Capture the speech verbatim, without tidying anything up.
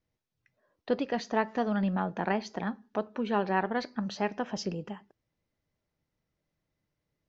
Tot i que es tracta d'un animal terrestre, pot pujar als arbres amb certa facilitat.